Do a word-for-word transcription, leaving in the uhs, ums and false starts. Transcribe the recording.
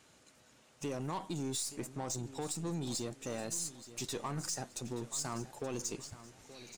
They are not used with modern portable media players due to unacceptable sound quality.